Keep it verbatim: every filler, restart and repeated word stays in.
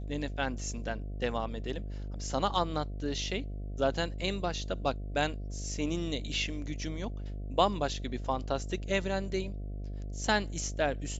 Yüzüklerin Efendisi'nden devam edelim. Abi sana anlattığı şey zaten en başta, bak ben seninle işim gücüm yok. Bambaşka bir fantastik evrendeyim. Sen ister üst